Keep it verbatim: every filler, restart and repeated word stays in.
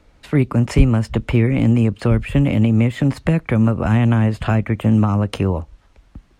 Frequency must appear in the absorption and emission spectrum of ionized hydrogen molecule.